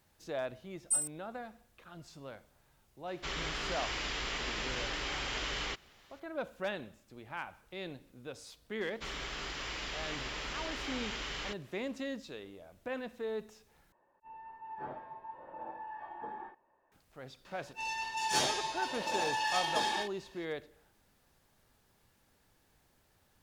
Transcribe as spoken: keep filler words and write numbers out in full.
said, he's another counselor like himself. What kind of a friend do we have in the Spirit? And how is he an advantage, a benefit for his presence? What are the purposes of the Holy Spirit